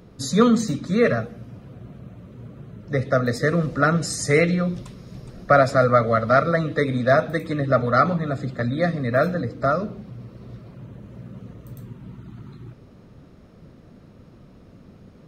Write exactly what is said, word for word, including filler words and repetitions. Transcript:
siquiera de establecer un plan serio para salvaguardar la integridad de quienes laboramos en la Fiscalía General del Estado.